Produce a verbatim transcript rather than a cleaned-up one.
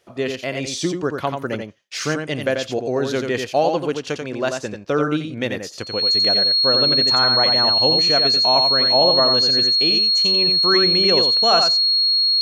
dish and a super comforting shrimp and vegetable orzo dish, all of which took me less than thirty minutes to put together. For a limited time right now, Home Chef is offering all of our listeners eighteen free meals plus